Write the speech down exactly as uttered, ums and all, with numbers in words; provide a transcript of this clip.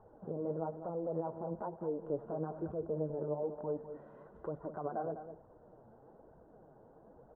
en el bastón de la Santa que, que están aquí, que desde luego pues, pues acabará de